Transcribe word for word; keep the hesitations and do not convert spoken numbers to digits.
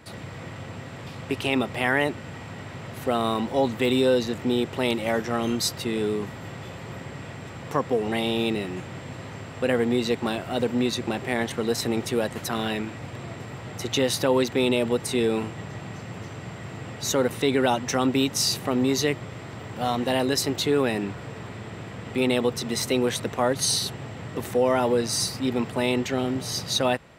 became apparent from old videos of me playing air drums to Purple Rain and whatever music my other music my parents were listening to at the time, to just always being able to sort of figure out drum beats from music um, that I listened to, and being able to distinguish the parts before I was even playing drums. So I